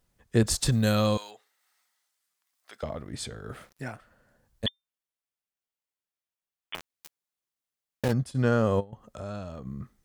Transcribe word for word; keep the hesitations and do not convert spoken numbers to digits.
It's to know the God we serve. Yeah. And, and to know um,